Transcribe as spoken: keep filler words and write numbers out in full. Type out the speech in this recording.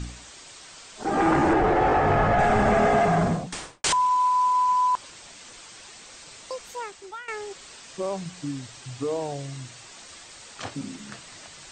Something's down.